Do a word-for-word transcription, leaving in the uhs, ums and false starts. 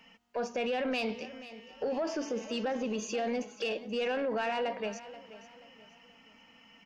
Posteriormente, hubo sucesivas divisiones que dieron lugar a la creación